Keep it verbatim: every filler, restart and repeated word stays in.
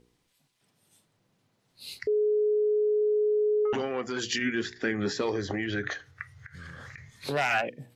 Going with this Judas thing to sell his music. Right.